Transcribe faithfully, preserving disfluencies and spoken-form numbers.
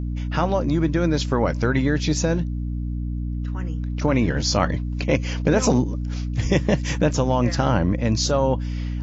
How long? You've been doing this for what, thirty years, you said? twenty. twenty years, sorry. Okay, but that's no. a, that's a long yeah. time. And so